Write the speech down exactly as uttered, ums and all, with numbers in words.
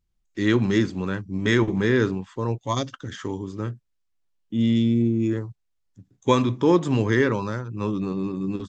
Eu mesmo, né? Meu mesmo, foram quatro cachorros, né? E quando todos morreram, né? no- no- nos